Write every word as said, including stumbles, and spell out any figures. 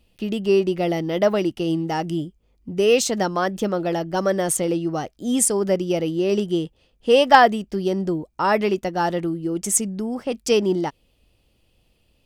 ಕಿಡಿಗೇಡಿಗಳ ನಡವಳಿಕೆಯಿಂದಾಗಿ ದೇಶದ ಮಾಧ್ಯಮಗಳ ಗಮನ ಸೆಳೆಯುವ ಈ ಸೋದರಿಯರ ಏಳಿಗೆ ಹೇಗಾದೀತು ಎಂದು ಆಡಳಿತಗಾರರು ಯೋಚಿಸಿದ್ದೂ ಹೆಚ್ಚೇನಿಲ್ಲ.